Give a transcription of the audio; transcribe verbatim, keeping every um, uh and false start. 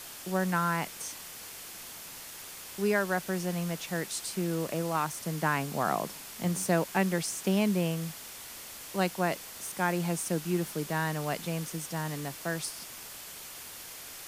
we're not, we are representing the church to a lost and dying world. And so understanding, like what Scotty has so beautifully done and what James has done in the first